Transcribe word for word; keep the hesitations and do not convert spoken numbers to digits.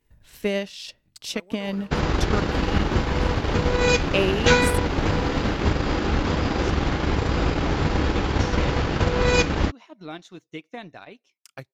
fish, chicken, turkey, eggs. You had lunch with Dick Van Dyke? I